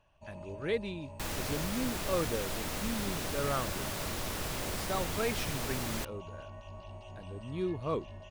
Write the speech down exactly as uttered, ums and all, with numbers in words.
and already there's a new odor diffused around it, a salvation-bringing odor, and a new hope.